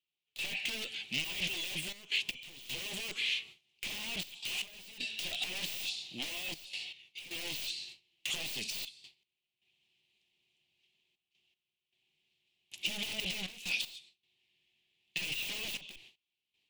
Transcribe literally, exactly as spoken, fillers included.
protector, my deliverer, the preserver. God's present to us was his presence. He wanted to be with us. And he shows up